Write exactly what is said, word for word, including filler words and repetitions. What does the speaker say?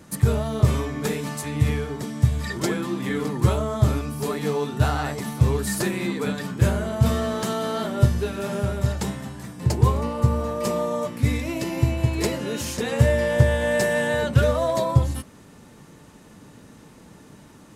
It's coming to you. Will you run for your life or save another? Walking in the shadows.